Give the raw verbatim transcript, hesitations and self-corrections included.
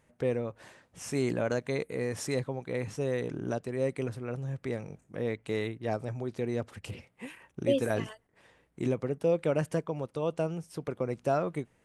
Pero sí, la verdad que eh, sí es como que es eh, la teoría de que los celulares nos espían, eh, que ya no es muy teoría porque literal. Exacto. Y lo peor de todo que ahora está como todo tan súper conectado que